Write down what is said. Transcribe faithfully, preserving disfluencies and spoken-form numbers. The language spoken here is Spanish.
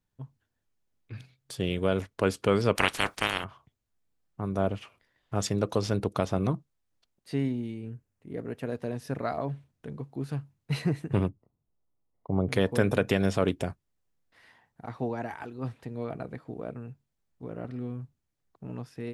Sí, igual, pues puedes aprovechar para andar haciendo cosas en tu casa, ¿no? Sí, y aprovechar de estar encerrado. Tengo excusa. Ujú. ¿Cómo en qué te Mejor entretienes ahorita? a jugar a algo. Tengo ganas de jugar, jugar algo, como no sé.